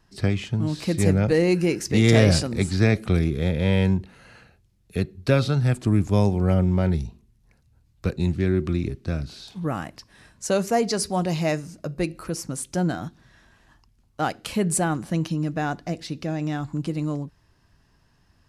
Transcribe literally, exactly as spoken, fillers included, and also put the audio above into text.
Expectations. Well, kids have know? big expectations. Yeah, exactly. And it doesn't have to revolve around money, but invariably it does. Right. So if they just want to have a big Christmas dinner, like kids aren't thinking about actually going out and getting all